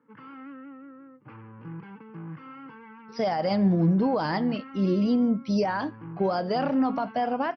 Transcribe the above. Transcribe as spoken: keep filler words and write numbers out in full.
Zearen munduan ilintia kuaderno paper bat